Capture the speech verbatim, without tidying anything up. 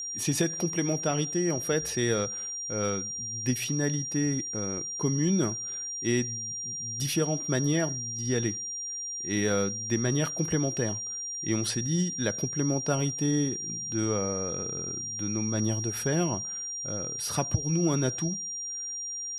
C'est cette complémentarité, en fait, c'est euh, euh, des finalités euh, communes et différentes manières d'y aller, et euh, des manières complémentaires. Et on s'est dit, la complémentarité de, euh, de nos manières de faire euh, sera pour nous un atout,